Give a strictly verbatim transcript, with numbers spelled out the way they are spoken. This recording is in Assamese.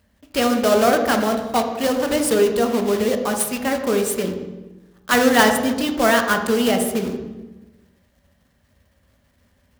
তেওঁ দলৰ কামত সক্ৰিয়ভাৱে জড়িত হ'বলৈ অস্বীকাৰ কৰিছিল আৰু ৰাজনীতিৰ পৰা আঁতৰি আছিল।